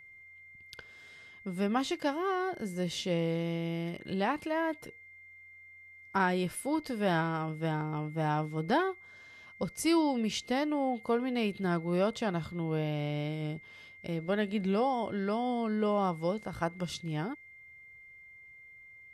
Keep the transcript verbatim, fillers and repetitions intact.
ומה שקרה זה שלאט לאט העייפות וה, וה, והעבודה הוציאו משתנו כל מיני התנהגויות שאנחנו, אה, אה, בוא נגיד, לא, לא, לא אוהבות אחת בשנייה.